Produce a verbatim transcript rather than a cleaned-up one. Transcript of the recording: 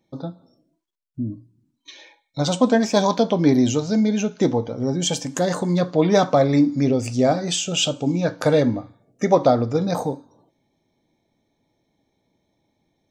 Mm. Να σας πω την αλήθεια, όταν το μυρίζω δεν μυρίζω τίποτα. Δηλαδή ουσιαστικά έχω μια πολύ απαλή μυρωδιά, ίσως από μια κρέμα. Τίποτα άλλο, δεν έχω.